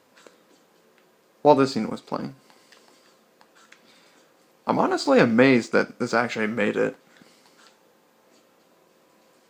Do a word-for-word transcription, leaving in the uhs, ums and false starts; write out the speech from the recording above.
while this scene was playing. I'm honestly amazed that this actually made it.